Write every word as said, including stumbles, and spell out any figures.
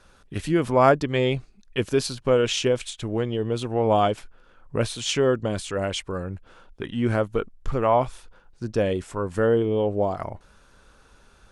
If you have lied to me, if this is but a shift to win your miserable life, rest assured, Master Ashburn, that you have but put off the day for a very little while.